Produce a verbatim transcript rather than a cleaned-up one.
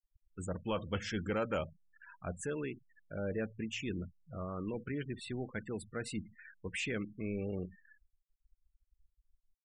зарплат в больших городах, а целый ряд причин. Но прежде всего хотел спросить, вообще